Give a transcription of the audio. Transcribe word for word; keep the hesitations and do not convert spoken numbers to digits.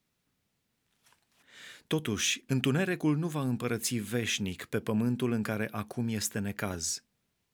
Totuși, întunericul nu va împărăți veșnic pe pământul în care acum este necaz.